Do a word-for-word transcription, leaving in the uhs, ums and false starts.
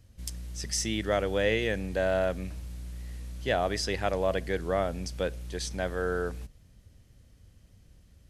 succeed right away, and um, yeah, obviously had a lot of good runs, but just never